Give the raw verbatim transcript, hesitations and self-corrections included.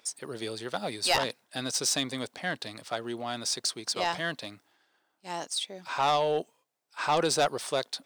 it reveals your values, yeah. right? And it's the same thing with parenting. If I rewind the six weeks about yeah. parenting, yeah, that's true. How how does that reflect